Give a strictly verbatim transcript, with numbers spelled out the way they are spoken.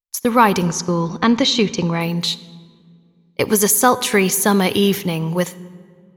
the riding school and the shooting range. It was a sultry summer evening with